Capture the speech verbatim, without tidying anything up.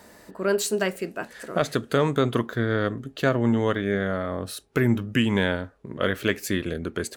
curând și să-mi dai feedback. Așteptăm, pentru că chiar uneori prind bine reflexiile de peste